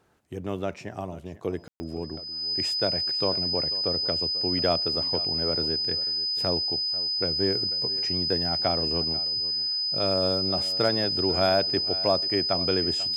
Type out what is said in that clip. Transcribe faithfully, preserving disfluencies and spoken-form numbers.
Jednoznačně ano, z několika důvodů. Když jste rektor nebo rektorka, zodpovídáte za chod univerzity celku, protože vy činíte nějaká rozhodnutí. Na straně druhé ty poplatky tam byly vysoké